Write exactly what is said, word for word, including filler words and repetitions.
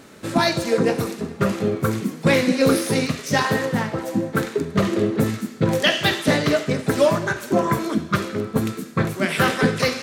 fight you down when you see Jah light. Let me tell you, if you're not wrong,